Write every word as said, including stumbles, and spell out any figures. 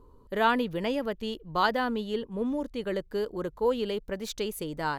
ராணி வினயவதி பாதாமியில் மும்மூர்த்திகளுக்கு ஒரு கோயிலை பிரதிஷ்டை செய்தார்.